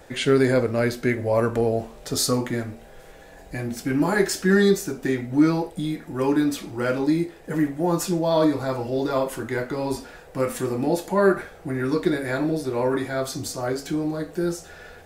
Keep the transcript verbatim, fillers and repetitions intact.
Make sure they have a nice big water bowl to soak in. And it's been my experience that they will eat rodents readily. Every once in a while you'll have a holdout for geckos, but for the most part, when you're looking at animals that already have some size to them like this,